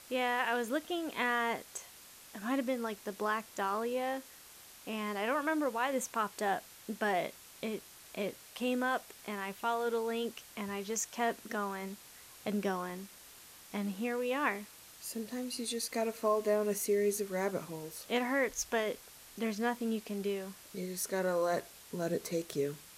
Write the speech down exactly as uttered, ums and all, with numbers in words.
Yeah, I was looking at, it might have been like the Black Dahlia, and I don't remember why this popped up, but it it came up and I followed a link and I just kept going and going, and here we are. Sometimes you just gotta fall down a series of rabbit holes. It hurts, but there's nothing you can do. You just gotta let let it take you.